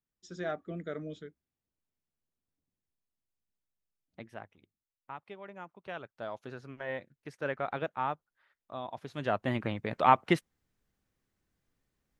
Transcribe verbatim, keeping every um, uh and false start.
से आपके उन कर्मों से। Exactly exactly. आपके अकॉर्डिंग आपको क्या लगता है ऑफिस में किस तरह का, अगर आप ऑफिस में जाते हैं कहीं पे, तो आप किस